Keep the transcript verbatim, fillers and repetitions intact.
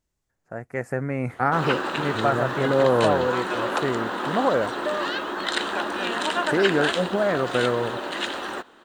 Sabes que ese es mi, Ah, jue- mi juegas pasatiempo Halo. favorito. Sí, ¿tú no juegas? Sí, yo lo juego, pero